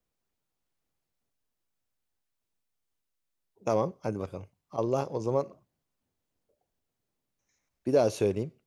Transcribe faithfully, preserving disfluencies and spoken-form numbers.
Tamam, hadi bakalım. Allah o zaman bir daha söyleyeyim.